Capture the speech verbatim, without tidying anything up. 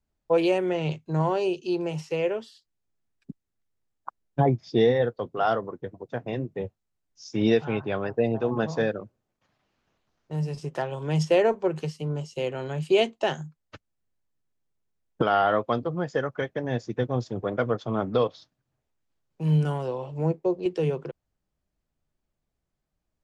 Óyeme, ¿no? Y, y meseros. Ay, cierto, claro, porque es mucha gente. Sí, definitivamente necesito un Claro. mesero. Necesitan los meseros porque sin mesero no hay fiesta. Claro, ¿cuántos meseros crees que necesite con cincuenta personas? Dos. No, dos, muy poquito yo creo.